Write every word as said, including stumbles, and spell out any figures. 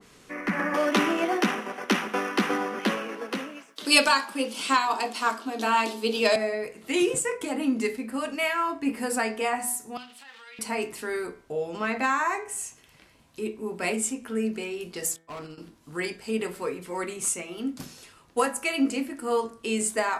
We are back with how I pack my bag video. These are getting difficult now because I guess once I rotate through all my bags, it will basically be just on repeat of what you've already seen. What's getting difficult is that